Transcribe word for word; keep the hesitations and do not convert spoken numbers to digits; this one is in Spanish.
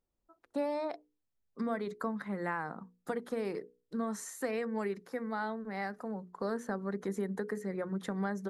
Que morir congelado, porque no sé, morir quemado me da como cosa, porque siento que sería mucho más